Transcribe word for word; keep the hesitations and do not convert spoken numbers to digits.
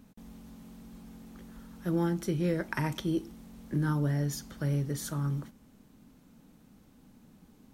I want to hear Aki Nawaz play the song.